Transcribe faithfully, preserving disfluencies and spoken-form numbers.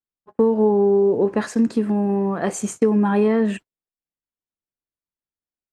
Rapport aux aux personnes qui vont assister au mariage